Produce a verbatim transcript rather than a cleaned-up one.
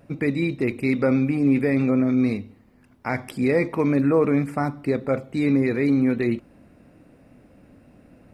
impedite che i bambini vengano a me. A chi è come loro infatti appartiene il regno dei